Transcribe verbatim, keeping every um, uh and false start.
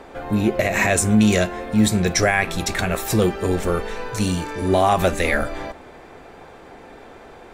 We it has Mia using the drag key to kind of float over the lava there.